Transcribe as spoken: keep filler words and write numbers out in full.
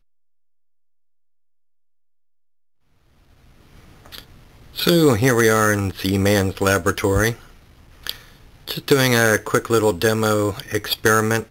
So here we are in Z-Man's laboratory, just doing a quick little demo experiment